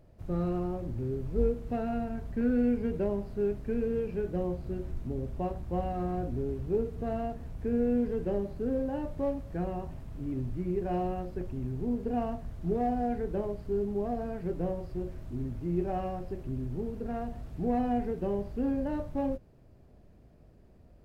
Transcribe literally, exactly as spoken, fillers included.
Papa ne veut pas que je danse, que je danse. Mon papa ne veut pas que je danse la polka. Il dira ce qu'il voudra, moi je danse, moi je danse. Il dira ce qu'il voudra, moi je danse la polka.